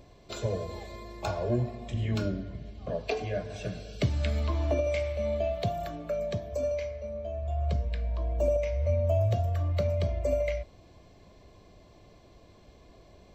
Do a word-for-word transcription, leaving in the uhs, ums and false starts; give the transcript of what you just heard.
So, audio production.